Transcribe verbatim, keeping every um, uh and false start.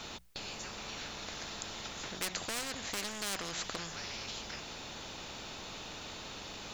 бетховен фильм на русском